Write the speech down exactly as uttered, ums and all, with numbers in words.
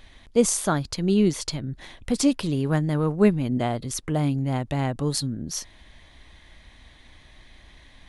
This sight amused him, particularly when there were women there displaying their bare bosoms.